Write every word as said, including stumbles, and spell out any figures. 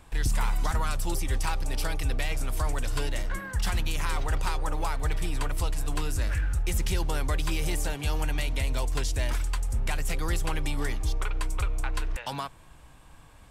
Ride around two-seater, top in the trunk, and the bags in the front where the hood at. Tryna get high, where the pot, where the why, where the peas, where the fuck is the woods at? It's a kill button, brody, he a hit something, you don't wanna make gang, go push that. Gotta take a risk, wanna be rich. On my